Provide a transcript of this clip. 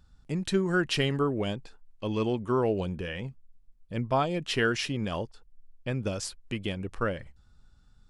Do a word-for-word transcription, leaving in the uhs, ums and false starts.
Into her chamber went a little girl one day, and by a chair she knelt, and thus began to pray.